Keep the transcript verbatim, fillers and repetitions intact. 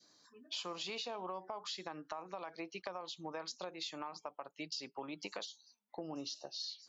Sorgix a Europa occidental de la crítica dels models tradicionals de partits i polítiques comunistes.